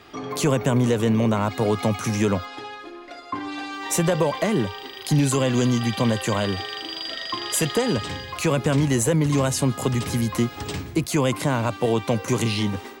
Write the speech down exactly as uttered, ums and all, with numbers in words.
qui aurait permis l'avènement d'un rapport au temps plus violent. C'est d'abord elle qui nous aurait éloignés du temps naturel. C'est elle qui aurait permis les améliorations de productivité et qui aurait créé un rapport au temps plus rigide,